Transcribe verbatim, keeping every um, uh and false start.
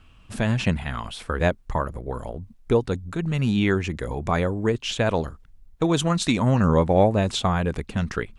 fashion house for that part of the world, built a good many years ago by a rich settler who was once the owner of all that side of the country.